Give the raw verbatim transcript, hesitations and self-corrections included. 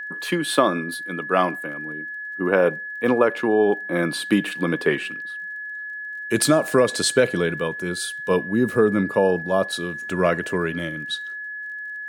were two sons in the Brown family who had intellectual and speech limitations. It's not for us to speculate about this, but we've heard them called lots of derogatory names.